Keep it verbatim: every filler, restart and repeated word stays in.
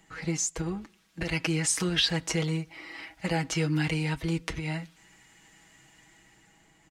Христу, дорогие слушатели Радио Мария в Литве.